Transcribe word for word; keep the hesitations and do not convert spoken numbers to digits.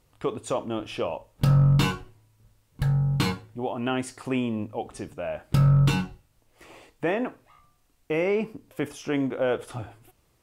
cut the top note short. You want a nice clean octave there. Then A, fifth string, uh,